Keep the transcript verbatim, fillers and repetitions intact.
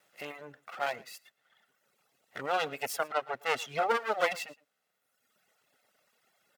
in Christ. And really, we can sum it up with this. Your relation